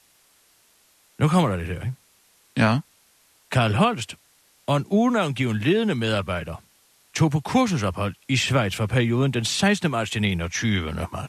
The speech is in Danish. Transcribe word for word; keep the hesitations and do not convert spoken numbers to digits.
Nu kommer der det her, ikke? Ja. Karl Holst og en unavngiven ledende medarbejder tog på kursusophold i Schweiz fra perioden den sekstende marts til den enogtyvende marts.